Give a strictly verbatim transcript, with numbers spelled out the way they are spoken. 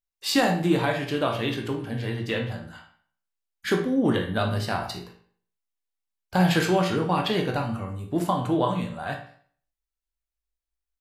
献帝还是知道谁是忠臣谁是奸臣的，是不忍让他下去的。但是说实话，这个档口你不放出王允来，